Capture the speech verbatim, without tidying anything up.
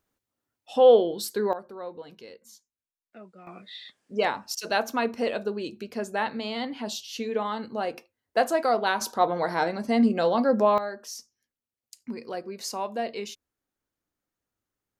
holes through our throw blankets. Oh gosh. Yeah, so that's my pit of the week, because that man has chewed on, like, that's like our last problem we're having with him. He no longer barks. We like we've solved that issue.